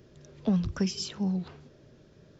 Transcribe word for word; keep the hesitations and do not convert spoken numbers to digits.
он козел